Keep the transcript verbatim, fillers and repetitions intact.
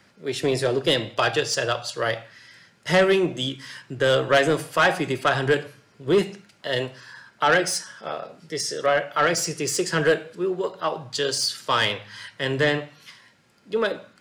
which means you're looking at budget setups, right? Pairing the, the Ryzen five fifty-five hundred with an R X, uh, this R X sixty-six hundred will work out just fine. And then you might